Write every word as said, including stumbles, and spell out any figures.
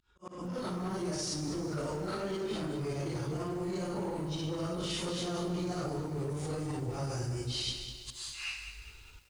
Amani yasimbuka okukala ebyano bwe yali amwangulirako okugibwako kifo ky'akulira olugwe oluvanyuma obwagala neki